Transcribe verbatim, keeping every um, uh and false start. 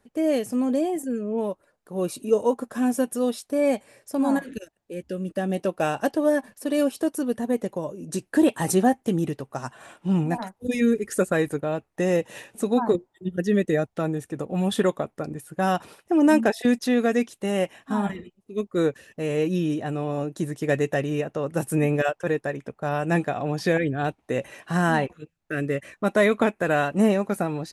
で、そのレーズンをこうよーく観察をして、そのなんか、はい。えっと、見た目とか、あとはそれを一粒食べてこうじっくり味わってみるとか、うん、なんかはそういうエクササイズがあって、すごい。はく初めてやったんですけど、面白かったんですが、でもい。うん。なんか集中ができて、はい。はい、すごく、えーいいあの気づきが出たり、あと雑念が取れたりとか、なんか面白いなって、はい、思ったんで、またよかったらね、ようこさんも